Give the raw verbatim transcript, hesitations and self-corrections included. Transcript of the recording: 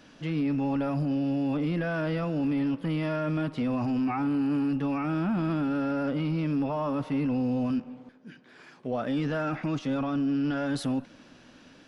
يستجيب له إلى يوم القيامة وهم عن دعائهم غافلون وإذا حشر الناس